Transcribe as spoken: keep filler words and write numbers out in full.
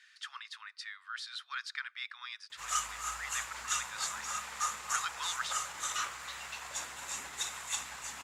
twenty twenty-two versus what it's going to be going into twenty twenty-three, they would feel like this like really will respond.